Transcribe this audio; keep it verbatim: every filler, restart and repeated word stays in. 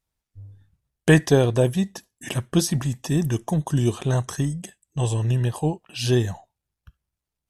Peter David eut la possibilité de conclure l'intrigue dans un numéro géant.